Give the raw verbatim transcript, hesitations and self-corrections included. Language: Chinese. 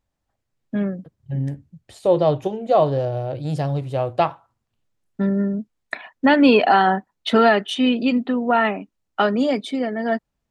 嗯嗯，受到宗教的影响会比较大。嗯，那你呃，除了去印度外，哦，你也去了那个